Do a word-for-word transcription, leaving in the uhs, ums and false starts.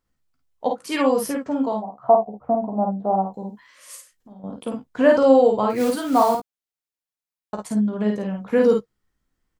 억지로 슬픈 거 막 하고 그런 것만 좋아하고 어 좀 그래도 막 요즘 나온 같은 노래들은 그래도